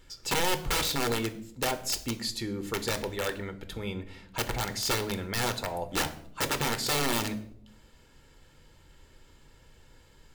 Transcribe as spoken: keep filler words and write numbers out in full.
To me personally, that speaks to, for example, the argument between hypertonic saline and mannitol. Yeah. Hypertonic saline